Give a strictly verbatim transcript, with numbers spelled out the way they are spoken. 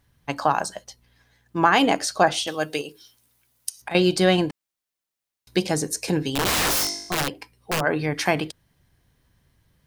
my closet. My next question would be, are you doing that because it's convenient, like, or you're trying to